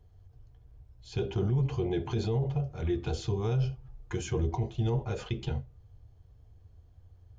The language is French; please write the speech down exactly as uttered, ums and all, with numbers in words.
Cette loutre n'est présente, à l'état sauvage, que sur le continent africain.